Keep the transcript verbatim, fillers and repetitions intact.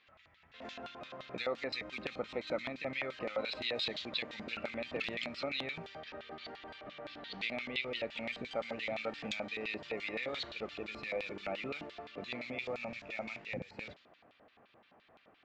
Creo que se escucha perfectamente, amigos, que ahora sí ya se escucha completamente bien el sonido. Bien, amigos, ya con esto estamos llegando al final de este video. Espero que les sea de alguna ayuda. Pues bien, amigos, no me queda más que agradecer